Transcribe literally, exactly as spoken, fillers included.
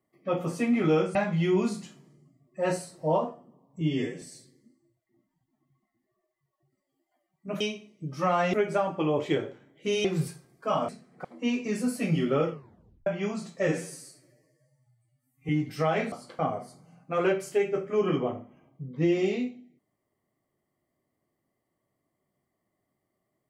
But for singulars, I have used S or E S. Now, he drives, for example, over here, he drives cars. He is a singular. I have used S. He drives cars. Now let's take the plural one. They